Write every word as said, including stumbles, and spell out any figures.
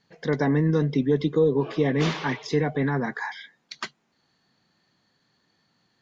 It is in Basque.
Tratamendu antibiotiko egokiaren atzerapena dakar.